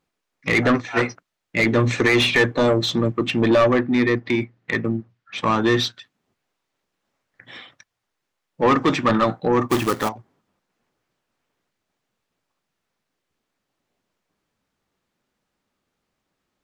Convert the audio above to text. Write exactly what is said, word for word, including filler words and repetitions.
एकदम अच्छा फ्रेश, एकदम फ्रेश रहता है, उसमें कुछ मिलावट नहीं रहती, एकदम स्वादिष्ट। और कुछ बनाओ, और कुछ बताओ।